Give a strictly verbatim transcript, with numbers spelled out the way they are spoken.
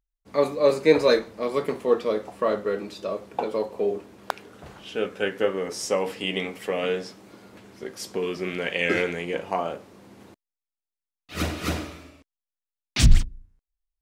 I was I was against like I was looking forward to like the fried bread and stuff, but that's all cold. Should have picked up the self-heating fries. Just expose them in the air and they get hot.